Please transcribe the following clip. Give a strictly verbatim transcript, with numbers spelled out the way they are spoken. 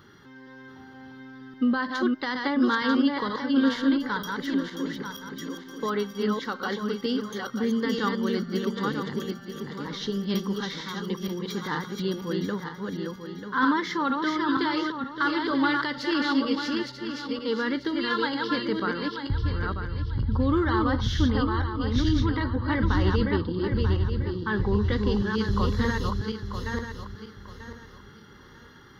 বাছুরটা তার মায়ের এই কথাগুলো শুনে কাঁদতে শুরু করল। পরের দিন সকাল হতেই বৃন্দা জঙ্গলের দিকে চলে গেল আর সিংহের গুহার সামনে পৌঁছে দাঁড়িয়ে বলল, আমার শর্ত অনুযায়ী আমি তোমার কাছে এসে গেছি, এবারে তুমি আমায় খেতে পারো। গরুর আওয়াজ শুনে সিংহটা গুহার বাইরে বেরিয়ে বেরিয়ে আর গরুটাকে নিজের কথা